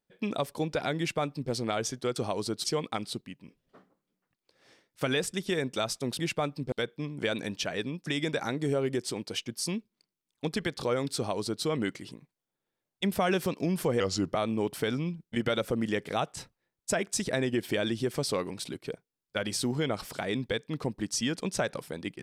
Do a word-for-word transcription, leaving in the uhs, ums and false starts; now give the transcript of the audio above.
aufgrund der angespannten Personalsituation zu Hause anzubieten. Verlässliche Entlastungsgespannten Betten werden entscheidend, pflegende Angehörige zu unterstützen und die Betreuung zu Hause zu ermöglichen. Im Falle von unvorhersehbaren Notfällen, wie bei der Familie Gratt, zeigt sich eine gefährliche Versorgungslücke, da die Suche nach freien Betten kompliziert und zeitaufwendig ist.